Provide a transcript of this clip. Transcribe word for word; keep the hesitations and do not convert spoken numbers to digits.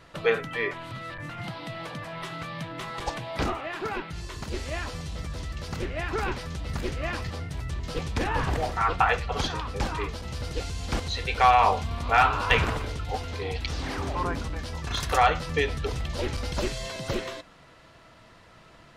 verde. Mau ngatain terus verde. Sini kau, banting. Oke. Strike pintu.